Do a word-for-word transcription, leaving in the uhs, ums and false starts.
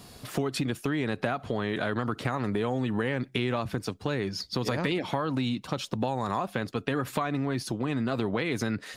fourteen to three, and at that point, I remember counting, they only ran eight offensive plays. So it's yeah. like they hardly touched the ball on offense, but they were finding ways to win in other ways. And